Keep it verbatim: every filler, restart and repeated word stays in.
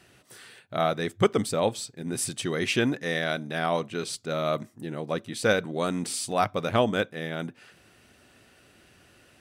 Uh, they've put themselves in this situation, and now just, uh, you know, like you said, one slap of the helmet, and